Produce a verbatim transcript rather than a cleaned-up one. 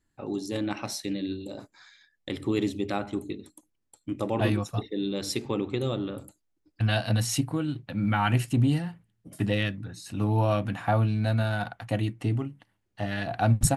او ازاي انا احسن الكويريز بتاعتي وكده. انت برضو ايوه فاهم. في السيكوال وكده ولا؟ انا انا السيكوال معرفتي بيها بدايات، بس اللي هو بنحاول ان انا اكريت تيبل، امسح